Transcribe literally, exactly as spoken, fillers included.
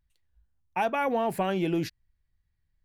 I buy one fine yellow shirt